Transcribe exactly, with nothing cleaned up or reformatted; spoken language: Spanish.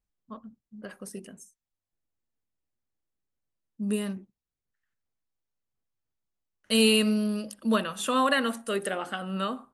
o- otras cositas. Bien. Em, bueno, yo ahora no estoy trabajando.